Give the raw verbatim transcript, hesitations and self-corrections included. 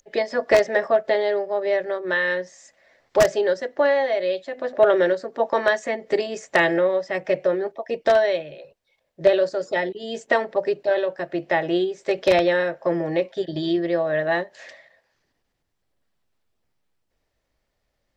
Pienso que es mejor tener un gobierno más, pues si no se puede de derecha, pues por lo menos un poco más centrista, ¿no? O sea, que tome un poquito de, de lo socialista, un poquito de lo capitalista y que haya como un equilibrio, ¿verdad?